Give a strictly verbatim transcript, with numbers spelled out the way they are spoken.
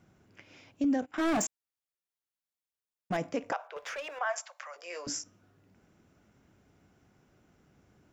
In the past, it might take up to three months to produce.